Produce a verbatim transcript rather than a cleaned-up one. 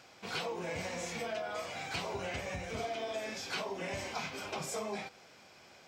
Kodak, Kodak, Flash, Kodak. I'm so